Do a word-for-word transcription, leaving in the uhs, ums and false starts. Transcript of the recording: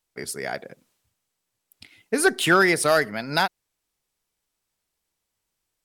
Obviously, I did. This is a curious argument. Not